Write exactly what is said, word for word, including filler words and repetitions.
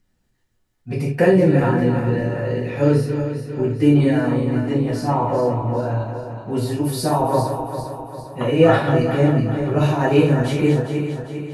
بتتكلم عن ال- الحزن والدنيا، وإن الدنيا صعبة و- والظروف صعبة. فإيه يا أحمد، كامل بالراحة علينا مش كده.